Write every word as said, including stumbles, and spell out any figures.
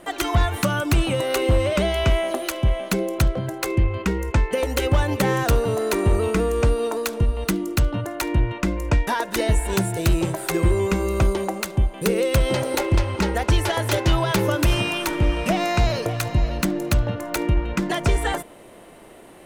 You want for me, yeah. Then they wonder, oh, our blessings they flow. Yeah, that Jesus they do one for me.